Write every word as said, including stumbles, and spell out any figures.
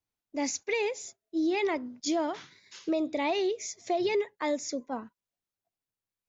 Després hi he anat jo mentre ells feien el sopar.